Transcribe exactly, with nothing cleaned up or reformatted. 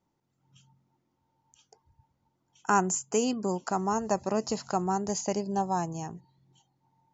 unstable команда против команды соревнования